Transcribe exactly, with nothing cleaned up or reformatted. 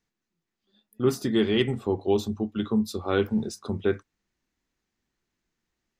Lustige Reden vor großem Publikum zu halten, ist komplett